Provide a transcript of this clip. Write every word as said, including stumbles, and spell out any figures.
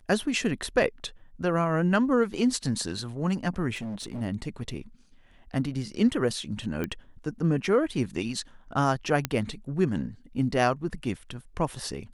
As we should expect, there are a number of instances of warning apparitions in antiquity, and it is interesting to note that the majority of these are gigantic women endowed with the gift of prophecy.